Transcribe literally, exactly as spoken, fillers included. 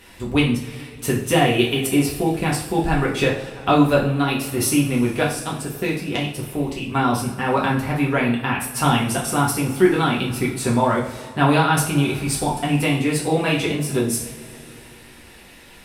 The wind today, it is forecast for Pembrokeshire overnight this evening with gusts up to thirty-eight to forty miles an hour and heavy rain at times. That's lasting through the night into tomorrow. Now we are asking you if you spot any dangers or major incidents